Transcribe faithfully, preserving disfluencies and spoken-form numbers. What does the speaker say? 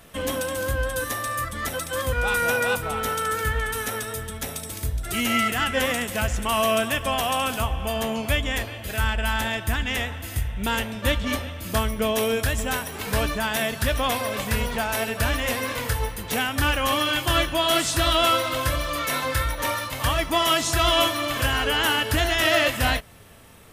بابا بابا ایرده دستمال بالا موقع رردن من بگی بانگو بزن با ترک بازی کردن کمر و مای پاشتم آی پاشتم رردن زک